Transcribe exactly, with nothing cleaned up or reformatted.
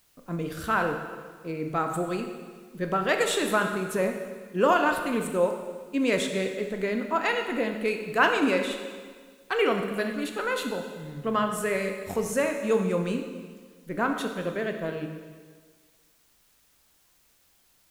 המיכל בעבורי, וברגע שהבנתי את זה, לא הלכתי לבדוק אם יש את הגן או אין את הגן, כי גם אם יש, אני לא מתכוונת להשתמש בו. כלומר, זה חוזה יומיומי, וגם כשאת מדברת על